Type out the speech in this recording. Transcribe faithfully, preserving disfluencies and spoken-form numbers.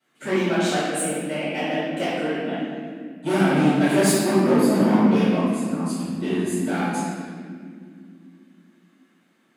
pretty much like the same thing and then get agreement. Yeah, I mean, I guess what rubs me the wrong way about this announcement is that